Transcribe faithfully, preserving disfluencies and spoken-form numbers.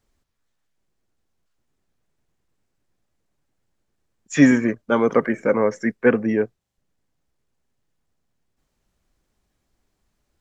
Sí, sí, sí, dame otra pista, no, estoy perdido.